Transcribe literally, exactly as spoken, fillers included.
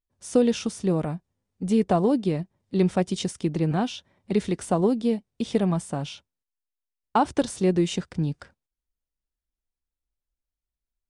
Соли Шуслера. Диетология, лимфатический дренаж, рефлексология и хиромассаж. Автор следующих книг.